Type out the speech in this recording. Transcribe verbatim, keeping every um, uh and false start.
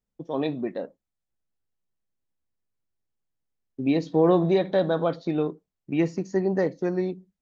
অনেক better. BS four অব্দি একটা ব্যাপার ছিল, বিএস সিক্স এ কিন্তু অ্যাকচুয়ালি